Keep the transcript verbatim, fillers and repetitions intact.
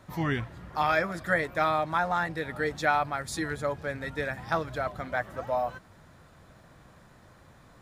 for you? Uh, it was great. Uh, my line did a great job. My receivers open. They did a hell of a job coming back to the ball.